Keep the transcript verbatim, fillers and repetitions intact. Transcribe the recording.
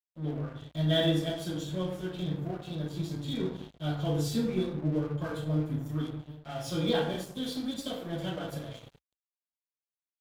lore, and that is episodes twelve, thirteen, and fourteen of season two, uh, called the Symbiote War, parts one through three. Uh, so yeah, there's there's some good stuff we're going to talk about today.